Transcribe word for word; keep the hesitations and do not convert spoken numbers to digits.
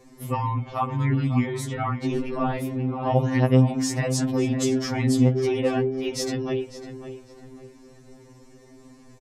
Phone popularly used in our daily life, all having extensively to transmit data instantly.